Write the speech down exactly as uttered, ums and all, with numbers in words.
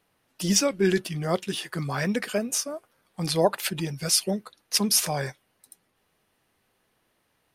Dieser bildet die nördliche Gemeindegrenze und sorgt für die Entwässerung zum Thai.